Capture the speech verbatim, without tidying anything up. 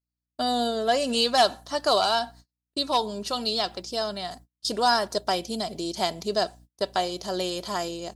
เออแล้วอย่างนี้แบบถ้าเกิดว่าพี่พงษ์ช่วงนี้อยากไปเที่ยวเนี่ยคิดว่าจะไปที่ไหนดีแทนที่แบบจะไปทะเลไทยอ่ะ